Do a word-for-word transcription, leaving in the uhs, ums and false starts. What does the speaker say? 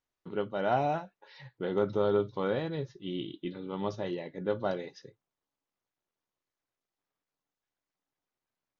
¿Preparada? Ve con todos los poderes y, y nos vemos allá. ¿Qué te parece?